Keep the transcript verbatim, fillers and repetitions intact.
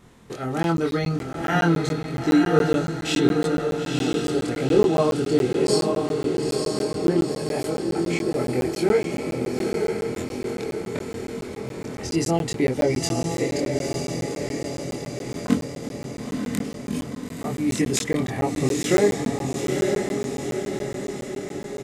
around the ring and the other sheet. It'll take a little while to do this. A little bit of effort, I'm sure I can get it through it. It's designed to be a very tight fit. I've used the string to help pull it through.